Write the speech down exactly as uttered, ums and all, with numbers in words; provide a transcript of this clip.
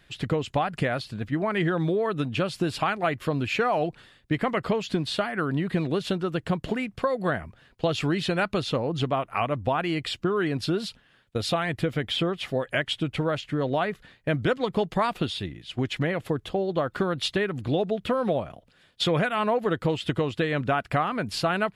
Coast to Coast podcast. And if you want to hear more than just this highlight from the show, become a Coast Insider and you can listen to the complete program, plus recent episodes about out-of-body experiences, the scientific search for extraterrestrial life, and biblical prophecies, which may have foretold our current state of global turmoil. So head on over to coast to coast a m dot com and sign up